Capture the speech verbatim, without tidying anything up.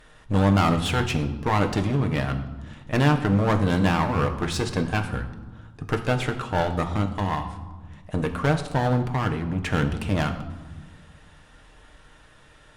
No amount of searching brought it to view again, and after more than an hour of persistent effort, the professor called the hunt off, and the crestfallen party returned to camp.